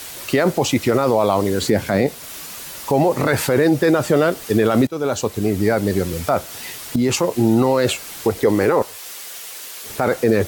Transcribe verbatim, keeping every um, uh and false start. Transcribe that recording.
que han posicionado a la Universidad de Jaén como referente nacional en el ámbito de la sostenibilidad medioambiental. Y eso no es cuestión menor. Estar en el